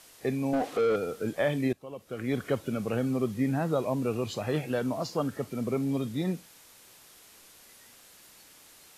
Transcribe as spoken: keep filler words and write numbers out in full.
انه الاهلي طلب تغيير كابتن ابراهيم نور الدين. هذا الامر غير صحيح، لانه اصلا الكابتن ابراهيم نور الدين